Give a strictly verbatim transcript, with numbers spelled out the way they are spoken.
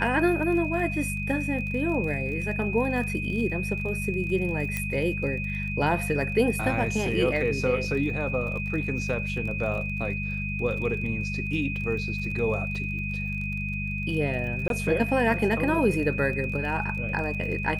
I don't I don't know why it just doesn't feel right. It's like I'm going out to eat. I'm supposed to be getting like steak or lobster, like things stuff I, I can't see. eat okay, every so day. so you have a, a preconception about like what, what it means to eat versus to go out to eat. Yeah, that's fair. Like I feel like that's I can totally I can always eat a burger, but I right. I, I like I, I